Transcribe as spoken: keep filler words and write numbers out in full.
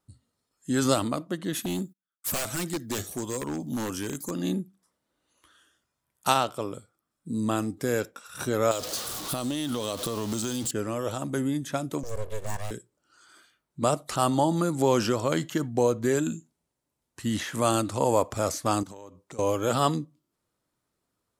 یه زحمت بکشین، فرهنگ دهخدا رو مراجعه کنین. عقل، منطق، خرد، همه این لغت ها رو بذارین کنار هم، ببینین چند تا ورده داره. بعد تمام واژه هایی که با دل پیشوندها و پسوندها داره هم